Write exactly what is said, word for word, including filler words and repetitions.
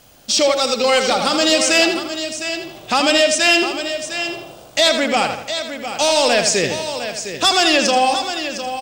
short of the glory of God. How many have sinned? How many have sinned? How many have sinned? How many have sinned? Everybody. Everybody. All have sinned. All have sinned. How many is all? How many is all?